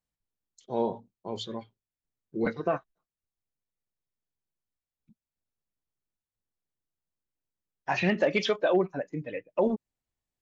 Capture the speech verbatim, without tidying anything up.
اه اه بصراحه. وفتح. عشان انت اكيد شفت اول حلقتين ثلاثه. اول